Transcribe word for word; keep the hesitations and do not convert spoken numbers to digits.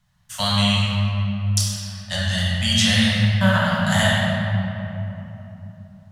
Funny, and then B J. Uh,